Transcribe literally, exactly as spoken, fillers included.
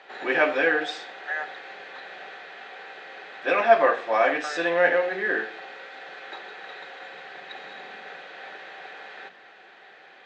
We have theirs. Yeah. They don't have our flag. It's sitting right over here.